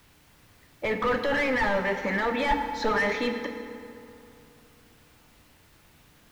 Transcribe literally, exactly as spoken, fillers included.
El corto reinado de Zenobia sobre Egipto